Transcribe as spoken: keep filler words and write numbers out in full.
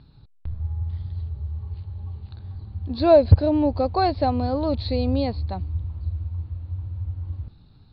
джой в крыму какое самое лучшее место